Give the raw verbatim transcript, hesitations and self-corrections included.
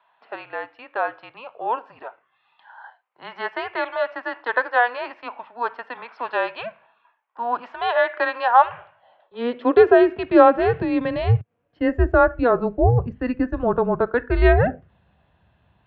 हरी इलायची, दालचीनी और जीरा। ये जैसे ही तेल में अच्छे से चटक जाएंगे, इसकी खुशबू अच्छे से मिक्स हो जाएगी, तो इसमें ऐड करेंगे हम, ये छोटे साइज की प्याज है, तो ये मैंने छः से सात प्याजों को इस तरीके से मोटा मोटा कट कर लिया है।